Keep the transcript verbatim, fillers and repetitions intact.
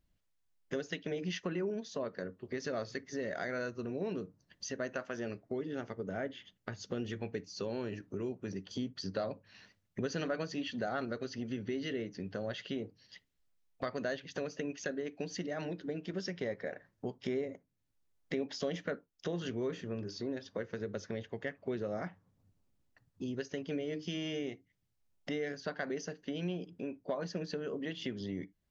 Então você tem que meio que escolher um só, cara. Porque, sei lá, se você quiser agradar todo mundo, você vai estar fazendo coisas na faculdade, participando de competições, grupos, equipes e tal. E você não vai conseguir estudar, não vai conseguir viver direito. Então, acho que faculdade, a questão você tem que saber conciliar muito bem o que você quer, cara. Porque tem opções para todos os gostos, vamos dizer assim, né? Você pode fazer basicamente qualquer coisa lá. E você tem que meio que ter sua cabeça firme em quais são os seus objetivos. E